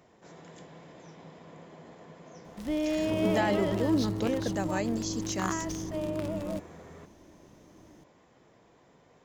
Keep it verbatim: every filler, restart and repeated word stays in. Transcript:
Да, люблю, но только давай не сейчас.